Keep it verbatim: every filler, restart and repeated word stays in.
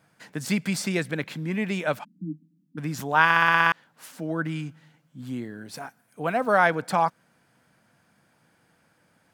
that Z P C has been a community of hope for these last forty years. Whenever I would talk